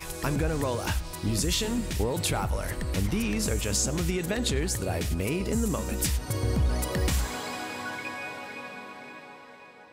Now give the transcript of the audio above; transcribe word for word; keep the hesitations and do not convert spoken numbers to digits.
I'm Gunnarolla, musician, world traveler, and these are just some of the adventures that I've made in the moment.